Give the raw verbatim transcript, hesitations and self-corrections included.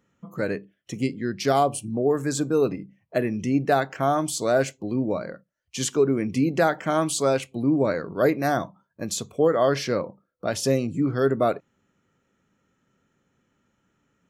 credit to get your jobs more visibility at Indeed.com slash Blue Wire. Just go to Indeed.com slash Blue Wire right now and support our show by saying you heard about